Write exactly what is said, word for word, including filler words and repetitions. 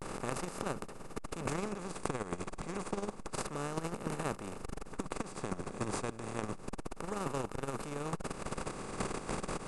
As he slept, he dreamed of his fairy, beautiful, smiling, and happy, who kissed him and said to him, "Bravo, Pinocchio!"